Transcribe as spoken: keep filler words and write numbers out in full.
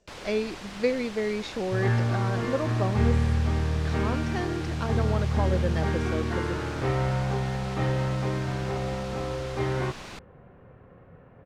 a very, very short, uh, little bonus content. I don't want to call it an episode because it's